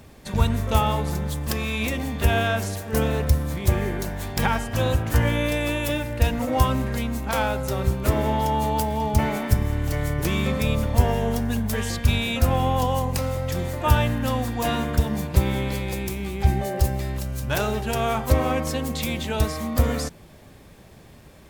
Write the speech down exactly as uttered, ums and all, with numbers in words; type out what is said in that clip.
When thousands flee in desperate fear, cast adrift and wandering paths unknown, leaving home and risking all to find no welcome here. Melt our hearts and teach us mercy.